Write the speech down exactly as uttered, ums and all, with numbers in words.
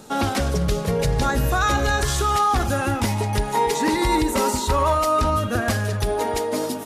My Father showed them, Jesus showed them.